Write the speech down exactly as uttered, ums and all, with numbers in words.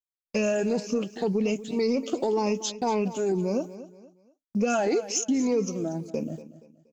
e, nasıl kabul etmeyip olay çıkardığını gayet yeniyordum ben seni.